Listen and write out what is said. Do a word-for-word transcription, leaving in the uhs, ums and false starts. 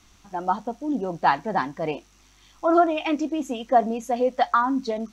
अपना महत्वपूर्ण योगदान प्रदान करें। उन्होंने एन टी पी सी कर्मी सहित आम जन